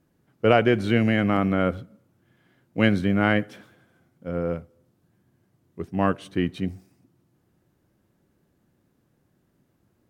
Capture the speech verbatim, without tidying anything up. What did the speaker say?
But I did zoom in on uh, Wednesday night uh, with Mark's teaching.